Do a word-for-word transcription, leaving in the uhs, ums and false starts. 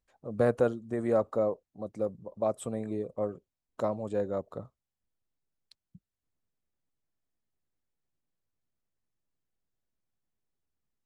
बेहतर देवी आपका मतलब बात सुनेंगे और काम हो जाएगा आपका।